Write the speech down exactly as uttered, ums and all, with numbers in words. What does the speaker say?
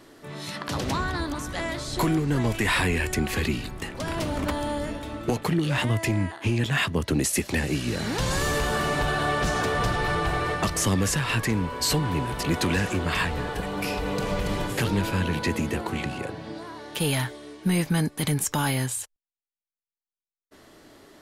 كل نمط حياة فريد، وكل لحظة هي لحظة استثنائية. أقصى مساحة صممت لتلائم حياتك. كرنفال الجديدة كليا. Kia, movement that inspires.